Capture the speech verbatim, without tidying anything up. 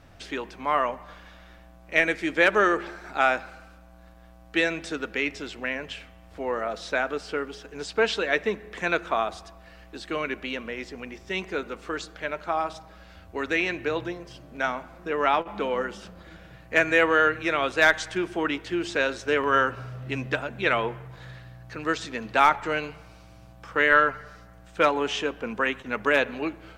field tomorrow. And if you've ever uh, been to the Bates' Ranch for a Sabbath service, and especially I think Pentecost is going to be amazing. When you think of the first Pentecost, were they in buildings? No, they were outdoors. And there were, you know, as Acts two forty-two says, they were, in, you know, conversing in doctrine, prayer, fellowship, and breaking of bread. And we're,